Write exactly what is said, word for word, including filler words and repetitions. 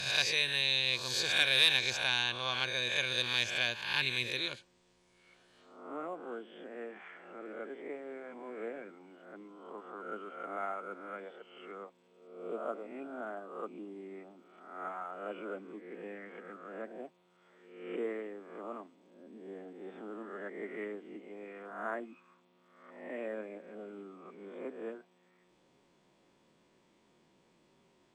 Se sent eh, com s'està rebent aquesta nova marca de terres del Maestrat, Ànima Interior? No, doncs, eh, la veritat és que molt bé, estem molt sorpresos per la recepció que està tenint, tot i la joventut que té el projecte, que, bueno, és un projecte que sí que mai, el dos mil setze,